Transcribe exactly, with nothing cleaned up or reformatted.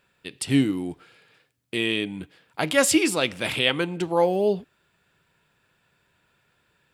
it too. In I guess he's like the Hammond role.